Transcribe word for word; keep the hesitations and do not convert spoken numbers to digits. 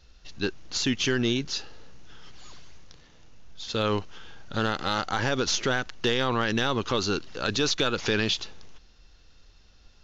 that suits your needs. So, and I, I have it strapped down right now because it, I just got it finished.